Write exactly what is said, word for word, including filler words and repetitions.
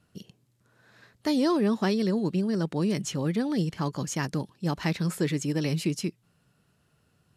但也有人怀疑刘武斌为了博眼球扔了一条狗下洞，要拍成四十集的连续剧。